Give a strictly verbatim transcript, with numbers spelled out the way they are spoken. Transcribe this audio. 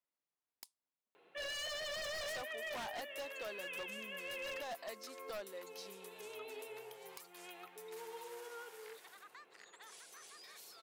Seƒoƒoa etetɔ le gbemumu ke edzitɔ le dzĩi.